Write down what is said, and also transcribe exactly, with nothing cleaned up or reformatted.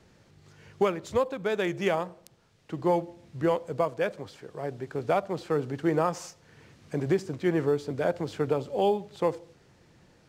Well, it's not a bad idea to go beyond, above the atmosphere, right? Because the atmosphere is between us and the distant universe, and the atmosphere does all sort of